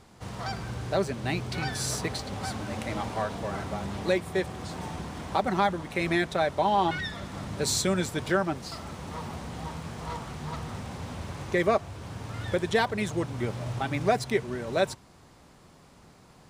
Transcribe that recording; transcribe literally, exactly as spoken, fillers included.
That was in nineteen sixties when they came out hardcore anti-bomb. Late fifties. Oppenheimer became anti-bomb as soon as the Germans gave up. But the Japanese wouldn't give up. I mean, let's get real. Let's